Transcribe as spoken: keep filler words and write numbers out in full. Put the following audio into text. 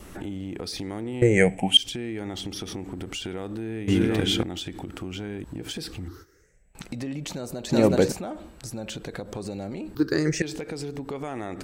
I o Simonie, i o puszczy, i o naszym stosunku do przyrody, i, i też o naszej kulturze, i o wszystkim. Idylliczna znaczy nieobecna? Znaczy taka poza nami? Wydaje mi się, że taka zredukowana.